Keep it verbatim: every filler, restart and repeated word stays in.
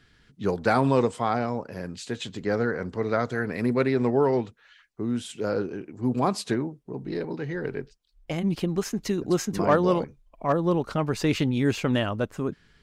you'll download a file and stitch it together and put it out there, and anybody in the world who's uh, who wants to will be able to hear it. It's, and you can listen to listen to our little our little conversation years from now. That's what